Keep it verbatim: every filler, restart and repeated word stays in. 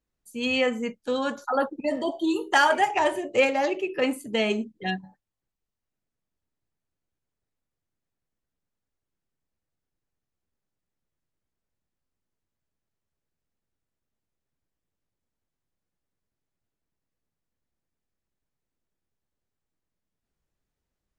Cias e tudo. Falou que veio do quintal da casa dele. Olha que coincidência.